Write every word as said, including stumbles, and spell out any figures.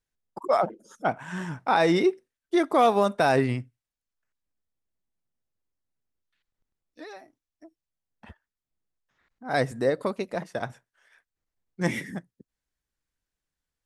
Aí, que qual a vantagem? É. Ah, isso daí é qualquer cachaça.